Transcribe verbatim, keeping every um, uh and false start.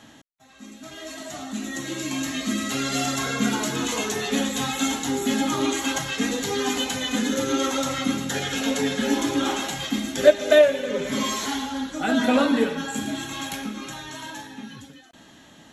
I'm Colombian.